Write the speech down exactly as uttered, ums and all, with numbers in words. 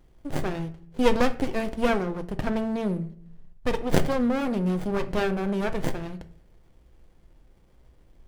He said he had left the earth yellow with the coming noon, but it was still morning as he went down on the other side.